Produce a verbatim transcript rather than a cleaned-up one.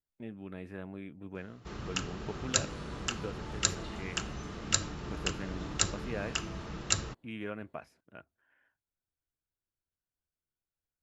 El Bunai era muy, muy bueno, fue muy popular y todos entendieron que muestras en capacidades y vivieron en paz. ¿Verdad?